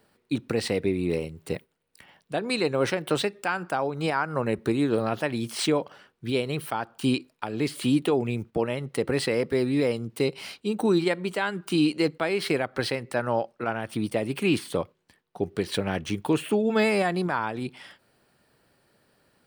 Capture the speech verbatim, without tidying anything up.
il presepe vivente. Dal millenovecentosettanta ogni anno nel periodo natalizio viene infatti allestito un imponente presepe vivente in cui gli abitanti del paese rappresentano la Natività di Cristo, con personaggi in costume e animali